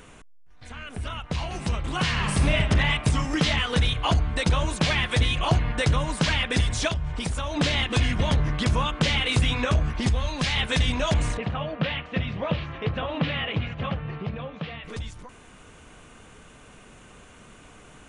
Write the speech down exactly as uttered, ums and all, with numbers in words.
Time's up, over, blast, snap back to reality. Oh, there goes gravity. Oh, there goes rabbit. He choke. He's so mad, but he won't give up. Daddies, he know he won't have it. He knows his whole back to these ropes. It don't matter. He's dope. He knows that, but he's.